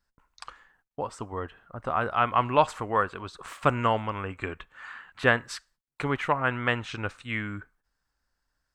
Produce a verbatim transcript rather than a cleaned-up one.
what's the word? I, I, I'm I'm lost for words. It was phenomenally good. Gents, can we try and mention a few